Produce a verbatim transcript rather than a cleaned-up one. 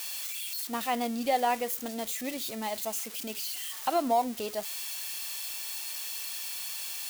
Nach einer Niederlage ist man natürlich immer etwas geknickt, aber morgen geht das.